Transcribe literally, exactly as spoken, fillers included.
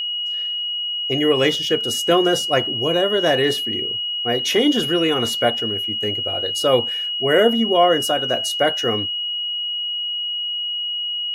in your relationship to stillness, like whatever that is for you, right? Change is really on a spectrum if you think about it. So wherever you are inside of that spectrum,